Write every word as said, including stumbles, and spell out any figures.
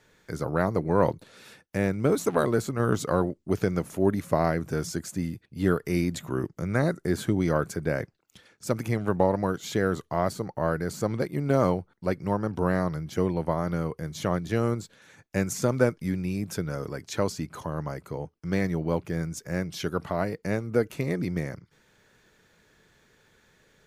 is around the world. And most of our listeners are within the forty-five to sixty year age group. And that is who we are today. Something Came from Baltimore shares awesome artists, some that you know, like Norman Brown and Joe Lovano and Sean Jones, and some that you need to know, like Chelsea Carmichael, Emmanuel Wilkins, and Sugar Pie, and the Candyman.